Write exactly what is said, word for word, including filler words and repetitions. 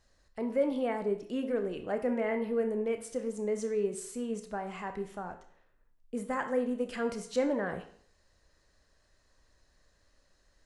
And then he added eagerly, like a man who in the midst of his misery is seized by a happy thought, "Is that lady the Countess Gemini?"